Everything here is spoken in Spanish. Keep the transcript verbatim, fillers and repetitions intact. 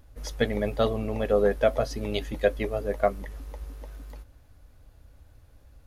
Ha experimentado un número de etapas significativas de cambio.